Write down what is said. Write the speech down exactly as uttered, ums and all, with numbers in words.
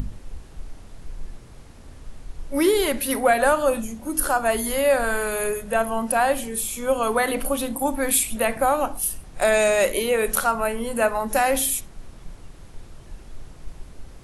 Oui, et puis ou alors euh, du coup travailler euh, davantage sur euh, ouais les projets de groupe, euh, je suis d'accord, euh, et euh, travailler davantage